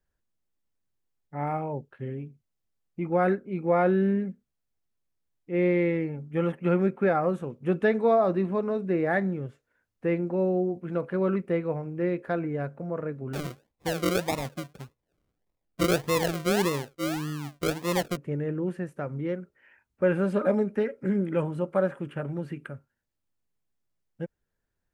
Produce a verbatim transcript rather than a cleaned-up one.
Ah, ok. Igual, igual, eh, yo, los- yo soy muy cuidadoso. Yo tengo audífonos de años. Tengo, pues no que vuelvo y te digo, son de calidad como regular. Tengo los baratitos, pero suenan duro. Y tengo uno que tiene luces también. Pero eso solamente los uso para escuchar música.